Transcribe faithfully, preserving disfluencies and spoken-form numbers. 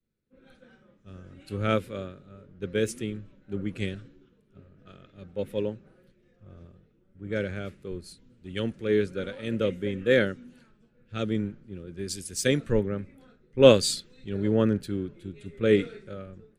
uh, to have uh, uh, the best team that we can uh, uh, at Buffalo. Uh, we got to have those the young players that end up being there, having you know this is the same program. Plus, you know we want them to to to play uh,